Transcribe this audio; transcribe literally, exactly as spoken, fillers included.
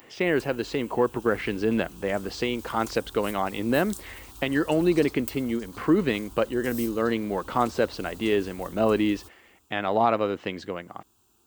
standards have the same chord progressions in them. They have the same concepts going on in them, and you're only going to continue improving, but you're going to be learning more concepts and ideas and more melodies and a lot of other things going on.